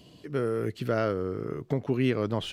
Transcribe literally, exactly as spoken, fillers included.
euh, qui va euh, concourir dans ce